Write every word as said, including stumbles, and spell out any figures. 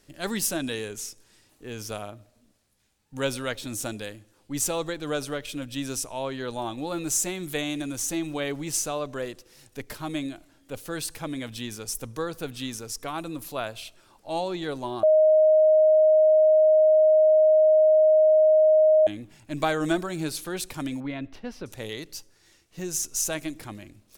Every Sunday is, is uh, Resurrection Sunday. We celebrate the resurrection of Jesus all year long. Well, in the same vein, in the same way, we celebrate the coming, the first coming of Jesus, the birth of Jesus, God in the flesh, all year long. And by remembering his first coming, we anticipate his second coming.